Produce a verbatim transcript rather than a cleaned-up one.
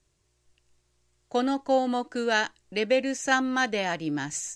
この項目はレベルさんまであります。